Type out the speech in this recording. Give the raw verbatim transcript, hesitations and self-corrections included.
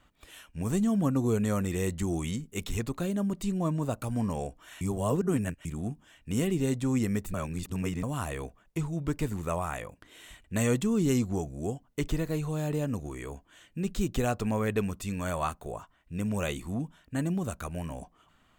Muthenya umwe nuguo nionire njui ikihituka ina muting'oe muthaka muno. Yo wa undu ina iru niyerire njui imiti nayo ng'itumaire wayo ihumbike thutha wayo. Nayo njui yaigua guo ikireka ihoya ria nuguyo. Niki kiratuma wende muting'oe wakwa? Ni muraihu na ni muthaka muno.